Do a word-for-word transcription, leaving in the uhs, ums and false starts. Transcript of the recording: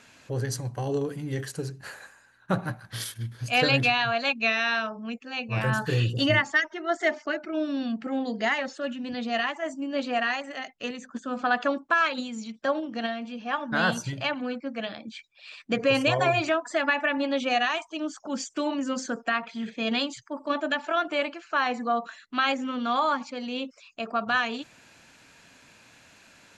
Pousei em São Paulo em êxtase. É Extremamente legal, é legal, muito nota legal. dez, assim. Engraçado que você foi para um, para um lugar, eu sou de Minas Gerais, as Minas Gerais, eh, eles costumam falar que é um país de tão grande, Ah, realmente sim. é muito grande. O Dependendo da pessoal, região que você vai para Minas Gerais, tem uns costumes, uns sotaques diferentes por conta da fronteira que faz, igual mais no norte ali, é com a Bahia.